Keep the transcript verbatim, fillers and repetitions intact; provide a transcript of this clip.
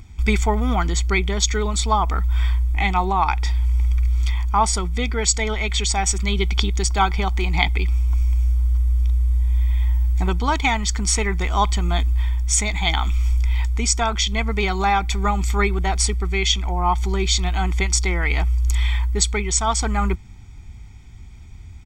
Be forewarned, this breed does drool and slobber, and a lot. Also, vigorous daily exercise is needed to keep this dog healthy and happy. Now, the Bloodhound is considered the ultimate scent hound. These dogs should never be allowed to roam free without supervision or off leash in an unfenced area. This breed is also known to